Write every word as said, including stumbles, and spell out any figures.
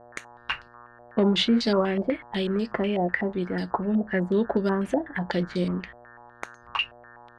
Omushaija wangye aine eka ya kabiri ahakuba omukazi w'okubanza akagyenda.